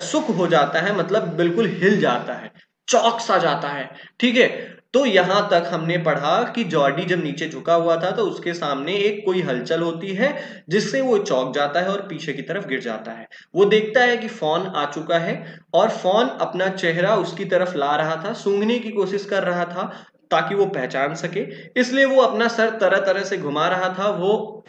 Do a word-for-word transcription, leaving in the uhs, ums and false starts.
सुक हो जाता है, मतलब बिल्कुल हिल जाता है, चौक सा जाता है। ठीक है, तो यहां तक हमने पढ़ा कि जॉर्डी जब नीचे झुका हुआ था तो उसके सामने एक कोई हलचल होती है जिससे वो चौक जाता है और पीछे की तरफ गिर जाता है। वो देखता है कि फॉन आ चुका है और फॉन अपना चेहरा उसकी तरफ ला रहा था, सूंघने की कोशिश कर रहा था ताकि वो पहचान सके, इसलिए वो अपना सर तरह तरह से घुमा रहा था। वो